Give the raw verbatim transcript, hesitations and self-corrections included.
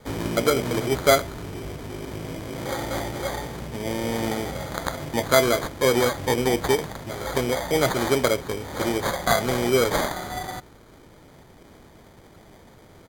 Ada que les gusta mmm, mojar las Oreos en leche, haciendo una solución para ustedes, queridos amigos.